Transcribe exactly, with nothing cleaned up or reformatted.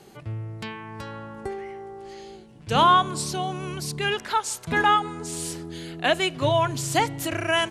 Dan som skulle kast glans over gården setter en